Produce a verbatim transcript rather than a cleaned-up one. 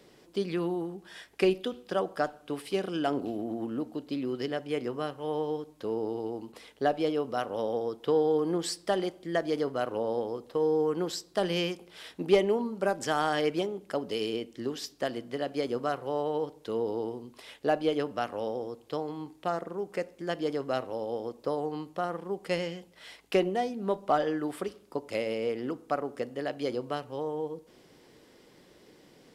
Che tu traucatto fier l'angolo, cotigliu della vieglio barotto, la vieglio barotto, nu stalet, la vieglio barotto, nu stalet, bien umbrazae, bien caudet, lu stalet della vieglio barotto, la vieglio barotto, un parruchet, la vieglio barotto, un parruchet, che neimo pallu fricco che, lu parruchet della vieglio barotto.